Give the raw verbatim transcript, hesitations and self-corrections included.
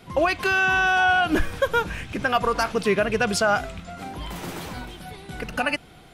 Awaken. Kita nggak perlu takut sih, karena kita bisa kita, karena kita